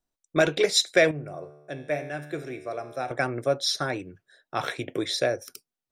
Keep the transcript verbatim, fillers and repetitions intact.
Mae'r glist fewnol yn bennaf gyfrifol am ddarganfod sain a chydbwysedd.